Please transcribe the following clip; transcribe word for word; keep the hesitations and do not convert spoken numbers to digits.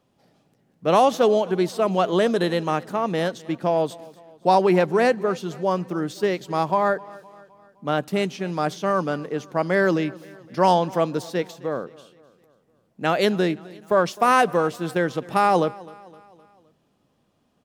But I also want to be somewhat limited in my comments because while we have read verses one through six, my heart, my attention, my sermon is primarily drawn from the sixth verse. Now, in the first five verses, there's a pile of